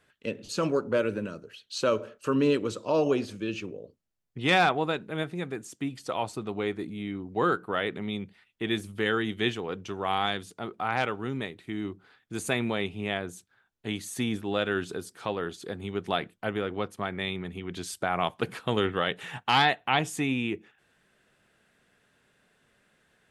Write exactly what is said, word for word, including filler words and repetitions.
and some work better than others. So for me, it was always visual. Yeah, well, that I mean, I think that speaks to also the way that you work, right? I mean, it is very visual. It drives. I, I had a roommate who is the same way. He has he sees letters as colors, and he would like, I'd be like, "What's my name?" and he would just spout off the colors, right? I I see